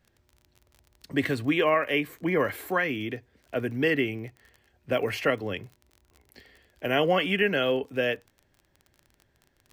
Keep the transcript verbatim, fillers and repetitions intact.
because we are a we are afraid of admitting that we're struggling. And I want you to know that